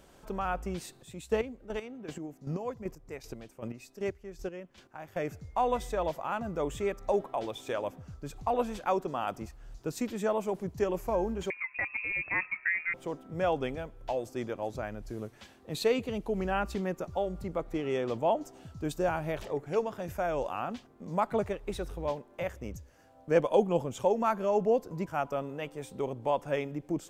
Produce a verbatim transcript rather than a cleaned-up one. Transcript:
Automatisch systeem erin, dus u hoeft nooit meer te testen met van die stripjes erin. Hij geeft alles zelf aan en doseert ook alles zelf. Dus alles is automatisch. Dat ziet u zelfs op uw telefoon, dus op soort meldingen, als die er al zijn natuurlijk. En zeker in combinatie met de antibacteriële wand, dus daar hecht ook helemaal geen vuil aan. Makkelijker is het gewoon echt niet. We hebben ook nog een schoonmaakrobot, die gaat dan netjes door het bad heen, die poetst